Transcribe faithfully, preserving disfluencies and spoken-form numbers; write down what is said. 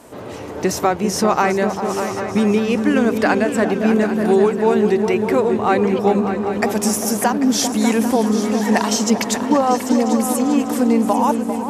Das war wie so eine, wie Nebel und auf der anderen Seite wie eine wohlwollende Decke um einen rum. Einfach das Zusammenspiel vom, von der Architektur, von der Musik, von den Worten.